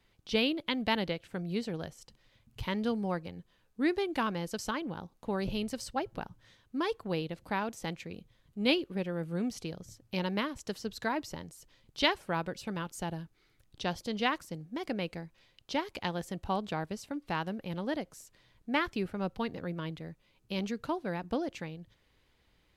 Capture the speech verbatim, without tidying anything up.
Jane and Benedict from Userlist, Kendall Morgan, Ruben Gomez of Signwell, Corey Haynes of Swipewell, Mike Wade of Crowd Sentry, Nate Ritter of Room Steals, Anna Mast of SubscribeSense, Jeff Roberts from Outseta, Justin Jackson, Mega Maker, Jack Ellis and Paul Jarvis from Fathom Analytics, Matthew from Appointment Reminder, Andrew Culver at Bullet Train,